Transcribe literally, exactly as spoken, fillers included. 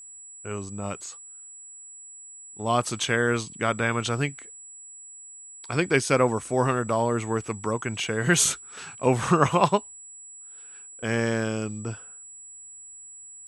It was nuts. Lots of chairs got damaged. I think I think they said over four hundred dollars worth of broken chairs overall. And